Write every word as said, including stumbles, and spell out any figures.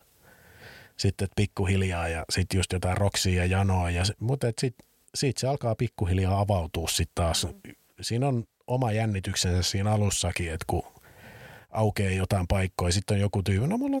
sitten pikkuhiljaa ja sitten just jotain Roxia ja Janoa. Ja, mutta sitten sit se alkaa pikkuhiljaa avautua sitten taas. Siinä on oma jännityksensä siinä alussakin, että kun aukeaa jotain paikkoja, sitten on joku tyyppi, no mulla